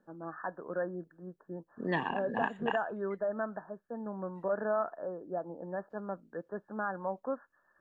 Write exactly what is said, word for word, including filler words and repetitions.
مع حد قريب ليكي لا لا تاخدي رأيه. دايما بحس انه من بره يعني الناس لما بتسمع الموقف